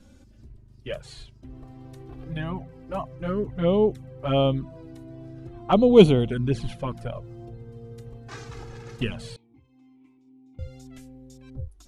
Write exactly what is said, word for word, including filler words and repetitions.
Yes. No, no, no, no. Um, I'm a wizard, and this is fucked up. Yes.